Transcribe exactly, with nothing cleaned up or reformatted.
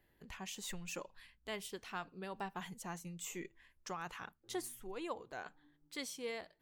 他是凶手，但是他没有办法狠下心去抓他。这所有的这些